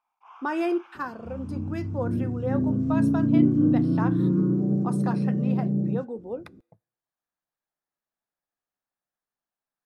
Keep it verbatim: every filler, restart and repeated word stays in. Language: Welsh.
Mae ein car yn digwydd bod rhywle o gwmpas fan hyn bellach, os gall hynny helpu o gwbl.